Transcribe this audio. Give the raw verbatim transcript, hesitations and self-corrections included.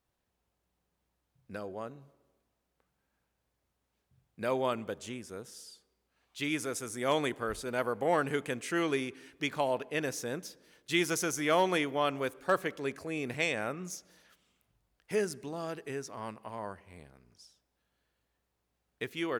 No one? No one but Jesus. Jesus is the only person ever born who can truly be called innocent. Jesus is the only one with perfectly clean hands. His blood is on our hands. If you are